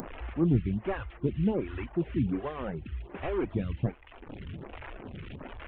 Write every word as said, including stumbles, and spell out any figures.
removing gaps that may leak the C U I. Aerogel technology.